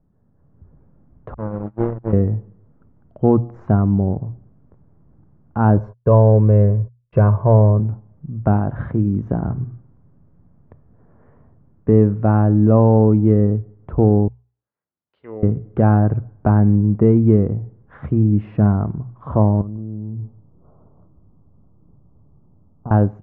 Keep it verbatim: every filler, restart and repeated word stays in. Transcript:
طایر قدسم و از دام جهان برخیزم. به ولای تو که گر بنده خویشم خوانی، از